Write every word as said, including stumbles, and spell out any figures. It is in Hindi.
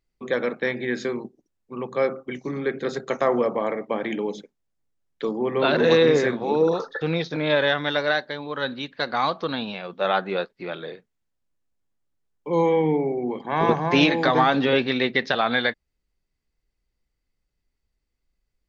क्या करते हैं कि जैसे उन लोग का बिल्कुल एक तरह से कटा हुआ है बाहर बाहरी लोगों से, तो वो लोग वो वहीं अरे से। वो सुनिए सुनिए, अरे हमें लग रहा है कहीं वो रंजीत का गांव तो नहीं है उधर आदिवासी वाले। ओ हाँ वो हाँ, तीर वो उधर कमान जो है कि लेके चलाने लगे।